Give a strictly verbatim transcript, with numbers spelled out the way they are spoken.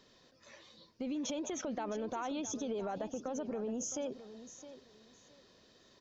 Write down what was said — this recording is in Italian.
De Vincenzi ascoltava il notaio e si chiedeva da che cosa provenisse